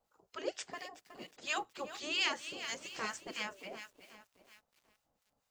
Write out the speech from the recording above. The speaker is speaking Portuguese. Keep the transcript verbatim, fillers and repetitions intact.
Política, né? E o que, o que assim, nesse caso, teria a ver?